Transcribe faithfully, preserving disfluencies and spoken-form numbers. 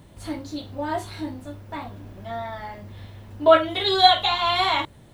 ฉันคิดว่าฉันจะแต่งงานบนเรือแก